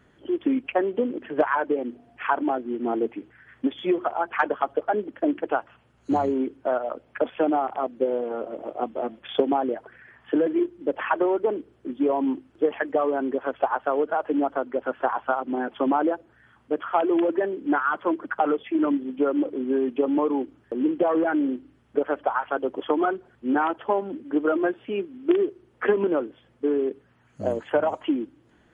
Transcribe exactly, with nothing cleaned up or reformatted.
سوتي كندن تزعابين حرمازي مالتي نسيو خاط حدا خاط قند كنكتا ناي قرسنا اب اب اب سوماليا سلازي بتحدا وجن اليوم زي حقاويان قفص عسا وتاتنياتات قفص عسا اب ما سوماليا بتخالو وجن نعاتهم كقالو سينوم جمرو لنداويان قفص عسا دك سومال ناتهم قبرمسي بكريمينالز بسرقتي